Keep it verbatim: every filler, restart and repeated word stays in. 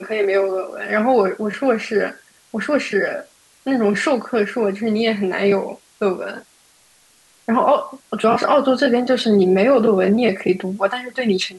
可以没有论文。然后我我硕士，我硕士那种授课硕，就是你也很难有论文。然后澳主要是澳洲这边，就是你没有论文你也可以读博，但是对你成